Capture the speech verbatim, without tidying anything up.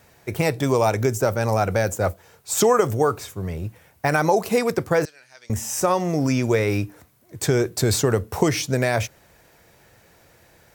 They can't do a lot of good stuff and a lot of bad stuff, sort of works for me. And I'm okay with the president having some leeway to, to sort of push the national